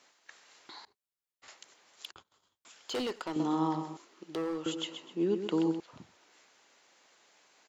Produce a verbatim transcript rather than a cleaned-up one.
телеканал дождь, ютуб.